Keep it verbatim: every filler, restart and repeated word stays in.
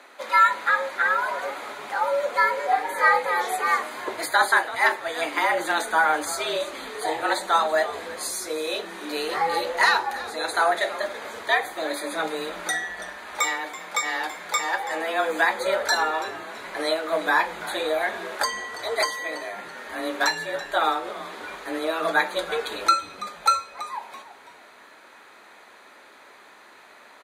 It starts on F, but your hand is going to start on C. So you're going to start with C, D, E, F. So you're going to start with your th third finger. So it's going to be F, F, F. And then you're going to be back to your thumb. And then you're going to go back to your index finger. And then back to your thumb. And then you're going to go back to your pinky.